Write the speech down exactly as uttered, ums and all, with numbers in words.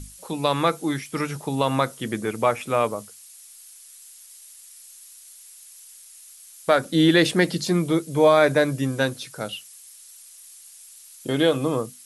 kullanmak uyuşturucu kullanmak gibidir. Başlığa bak. Bak, iyileşmek için du- dua eden dinden çıkar. Görüyorsun değil mi?